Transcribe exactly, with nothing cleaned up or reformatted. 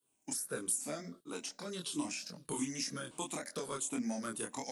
ustępstwem, lecz koniecznością. Powinniśmy potraktować ten moment jako